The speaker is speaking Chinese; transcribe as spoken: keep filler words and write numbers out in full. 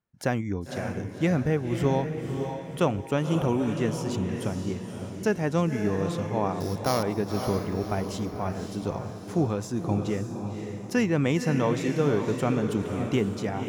赞誉有加的，也很佩服说这种专心投入一件事情的专业。在台中旅游的时候啊，我到了一个叫做留白计划的这种复合式空间，这里的每一层楼其实都有一个专门主题的店家，